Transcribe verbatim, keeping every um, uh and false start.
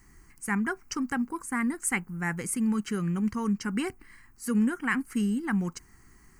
Giám đốc Trung tâm Quốc gia Nước sạch và Vệ sinh Môi trường Nông thôn cho biết, dùng nước lãng phí là một